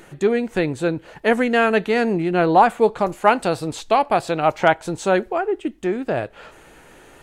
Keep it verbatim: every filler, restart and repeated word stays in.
doing things. And every now and again, you know, life will confront us and stop us in our tracks and say, why did you do that?